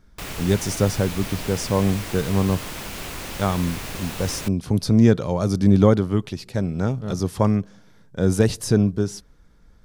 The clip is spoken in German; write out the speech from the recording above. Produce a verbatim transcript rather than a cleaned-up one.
Und jetzt ist das halt wirklich der Song, der immer noch ja, am, am besten funktioniert auch, also den die Leute wirklich kennen, ne? Ja. Also von äh, sechzehn bis